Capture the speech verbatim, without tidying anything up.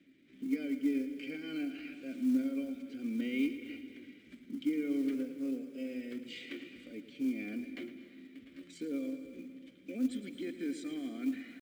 You gotta get kind of that metal to mate, get over that little edge if I can. So once we get this on,